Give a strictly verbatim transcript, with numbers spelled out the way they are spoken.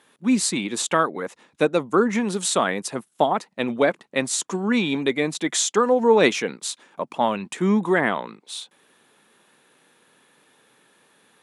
We see, to start with, that the virgins of science have fought and wept and screamed against external relations upon two grounds.